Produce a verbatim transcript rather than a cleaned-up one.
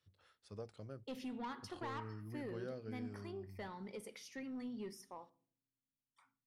Ça date quand même. If you want to wrap food, then cling film is extremely useful.